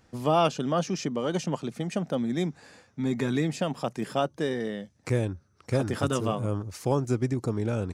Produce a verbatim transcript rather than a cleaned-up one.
של משהו שברגע שמחליפים שם את המילים, מגלים שם חתיכת... כן, כן. חתיכת דבר. פרונט זה בדיוק המילה, אני